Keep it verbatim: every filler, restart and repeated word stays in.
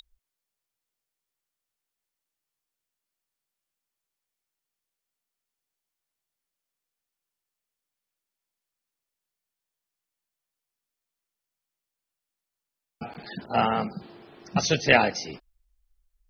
Um, associati.